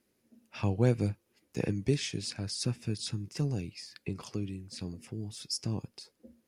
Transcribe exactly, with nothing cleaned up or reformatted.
However, the Ambitious has suffered some delays, including some false starts.